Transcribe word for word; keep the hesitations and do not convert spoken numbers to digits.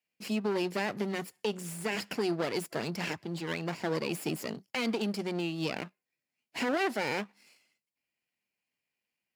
If you believe that, then that's exactly what is going to happen during the holiday season and into the new year. However,